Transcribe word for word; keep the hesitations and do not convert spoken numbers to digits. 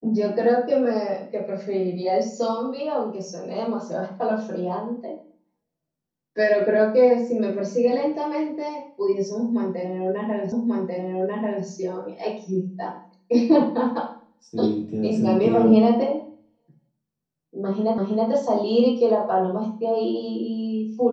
Yo creo que me que preferiría el zombie, aunque suene demasiado escalofriante, pero creo que si me persigue lentamente, pudiésemos mantener una relación equidistante. Sí, tiene En cambio, sentido. imagínate imagínate imagínate salir y que la paloma esté ahí full.